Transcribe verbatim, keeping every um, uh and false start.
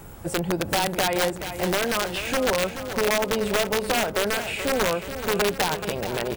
and who the bad guy is, and they're not sure who all these rebels are. They're not sure who they're backing in many